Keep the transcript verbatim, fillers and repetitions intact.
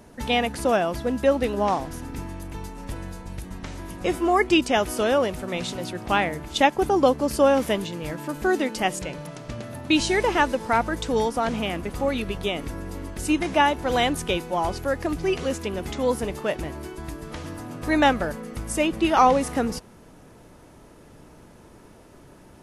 organic soils when building walls. If more detailed soil information is required, check with a local soils engineer for further testing. Be sure to have the proper tools on hand before you begin. See the guide for landscape walls for a complete listing of tools and equipment. Remember, safety always comes